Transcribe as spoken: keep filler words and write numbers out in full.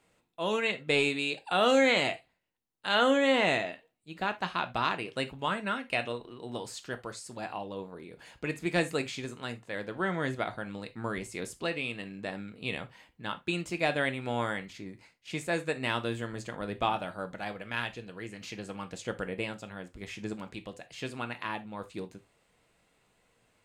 Own it, baby. Own it. Own it. You got the hot body. Like, why not get a, a little stripper sweat all over you? But it's because, like, she doesn't like there the rumors about her and Mauricio splitting and them, you know, not being together anymore. And she she says that now those rumors don't really bother her. But I would imagine the reason she doesn't want the stripper to dance on her is because she doesn't want people to, she doesn't want to add more fuel to